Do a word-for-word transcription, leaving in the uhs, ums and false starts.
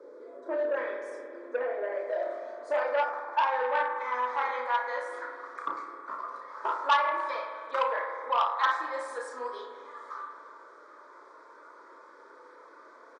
twenty grams. Very, very good. So I got, I went ahead and got this Light and Fit yogurt. Well, actually this is a smoothie.